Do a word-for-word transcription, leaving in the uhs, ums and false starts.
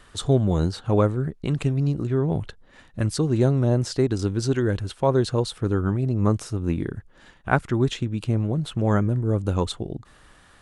His home was, however, inconveniently remote, and so the young man stayed as a visitor at his father's house for the remaining months of the year, after which he became once more a member of the household.